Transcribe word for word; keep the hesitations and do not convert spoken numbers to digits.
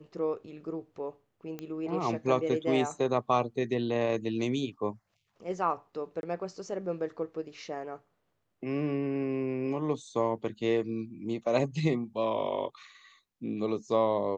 contro il gruppo, quindi lui Ah, riesce un a cambiare plot idea. twist da parte del, del nemico. Esatto, per me questo sarebbe un bel colpo di scena. Mm, non lo so perché mm, mi farebbe un po', non lo so,